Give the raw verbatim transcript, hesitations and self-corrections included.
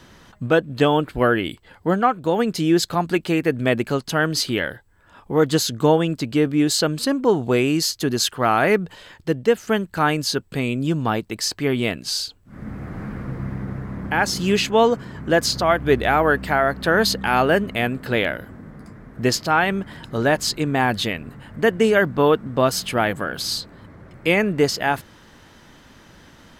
But don't worry, we're not going to use complicated medical terms here. We're just going to give you some simple ways to describe the different kinds of pain you might experience. As usual, let's start with our characters, Alan and Claire. This time, let's imagine that they are both bus drivers. In this afternoon,